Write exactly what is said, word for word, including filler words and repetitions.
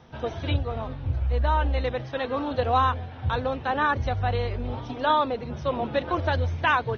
Costringono le donne e le persone con utero a allontanarsi, a fare chilometri, insomma un percorso ad ostacoli.